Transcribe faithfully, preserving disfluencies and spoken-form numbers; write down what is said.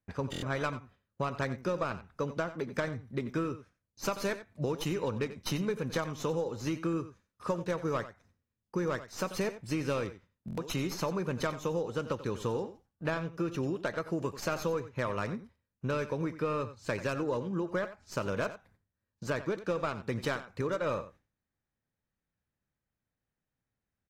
không trăm hai mươi lăm hoàn thành cơ bản công tác định canh, định cư, sắp xếp bố trí ổn định chín mươi phần trăm số hộ di cư không theo quy hoạch, quy hoạch sắp xếp di rời, bố trí sáu mươi phần trăm số hộ dân tộc thiểu số đang cư trú tại các khu vực xa xôi, hẻo lánh, nơi có nguy cơ xảy ra lũ ống, lũ quét, sạt lở đất, giải quyết cơ bản tình trạng thiếu đất ở,